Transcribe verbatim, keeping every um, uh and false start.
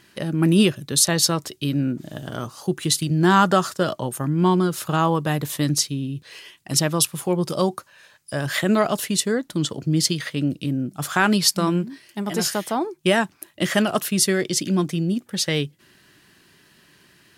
uh, manieren. Dus zij zat in uh, groepjes die nadachten over mannen, vrouwen bij Defensie. En zij was bijvoorbeeld ook uh, genderadviseur toen ze op missie ging in Afghanistan. Mm. En wat en is dat dan? Ja, een genderadviseur is iemand die niet per se